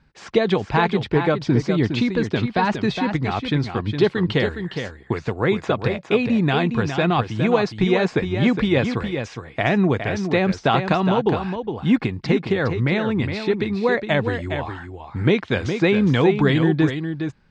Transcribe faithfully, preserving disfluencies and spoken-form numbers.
Schedule package pickups and see your cheapest and fastest shipping options from different carriers, with rates up to eighty-nine percent off U S P S and U P S rates. And with the Stamps dot com mobile app, you can take care of mailing and shipping wherever you are. Make the same no-brainer decision.